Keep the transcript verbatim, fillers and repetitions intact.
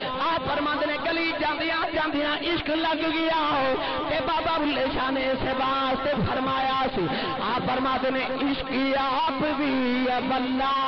आप फरमाते ने गली जांदिया जांदिया इश्क लग गया ते बाबा बुल्ले शाह ने इस वास्ते फरमाया सी। आप फरमाते ने इश्क आप भी बल्ला